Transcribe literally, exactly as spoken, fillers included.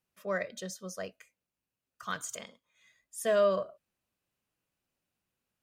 before it just was like constant. So